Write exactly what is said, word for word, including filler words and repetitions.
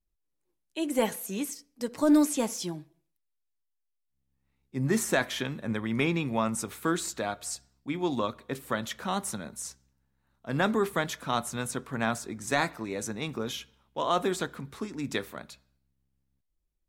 Exercice de prononciation. In this section and the remaining ones of first steps, we will look at French consonants. A number of French consonants are pronounced exactly as in English, while others are completely different.